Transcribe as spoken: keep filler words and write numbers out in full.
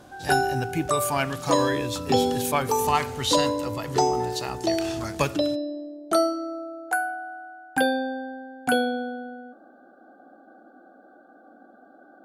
And, and the people that find recovery is, is, is five percent of everyone that's out there. Right. But